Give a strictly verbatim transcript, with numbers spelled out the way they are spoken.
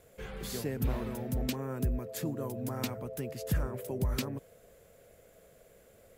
The said murder on my mind and my two don't mind. I think it's time for a homicide.